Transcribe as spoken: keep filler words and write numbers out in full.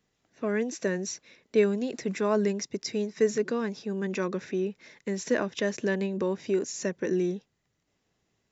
for instance they will need to draw links between physical and human geography instead of just learning both fields separately